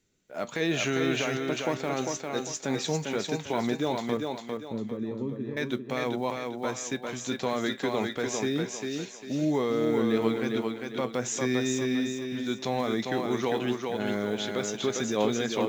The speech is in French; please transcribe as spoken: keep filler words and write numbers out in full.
Après, je j'arrive pas trop à faire la, la distinction, tu vas peut-être pouvoir m'aider entre, entre euh, bah, les regrets de ne pas avoir passé plus de temps avec eux dans le passé, ou euh, les regrets de ne pas passer plus de temps avec eux aujourd'hui. Euh, je sais pas si toi c'est des regrets sur le